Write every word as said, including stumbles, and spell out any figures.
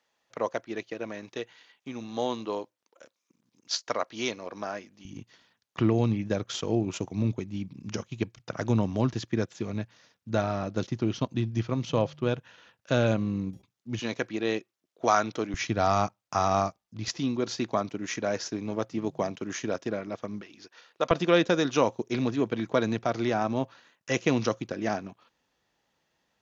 Però capire chiaramente in un mondo eh, strapieno ormai di cloni di Dark Souls o comunque di giochi che traggono molta ispirazione da, dal titolo di, di From Software, um, bisogna capire quanto riuscirà a distinguersi, quanto riuscirà a essere innovativo, quanto riuscirà a tirare la fanbase. La particolarità del gioco e il motivo per il quale ne parliamo è che è un gioco italiano.